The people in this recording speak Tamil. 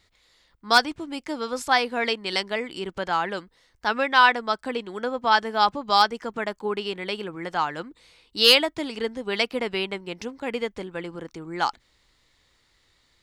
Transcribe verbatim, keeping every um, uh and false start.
மதிப்புமிக்க விவசாயிகளின் நிலங்கள் இருப்பதாலும் தமிழ்நாடு மக்களின் உணவு பாதுகாப்பு பாதிக்கப்படக்கூடிய நிலையில் உள்ளதாலும் ஏலத்தில் இருந்து விலக்கிட வேண்டும் என்றும் கடிதத்தில் வலியுறுத்தியுள்ளார்.